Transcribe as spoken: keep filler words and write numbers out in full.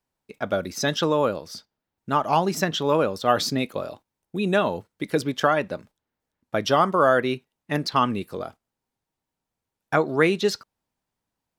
about essential oils. Not all essential oils are snake oil. We know because we tried them. By John Berardi and Tom Nicola. Outrageous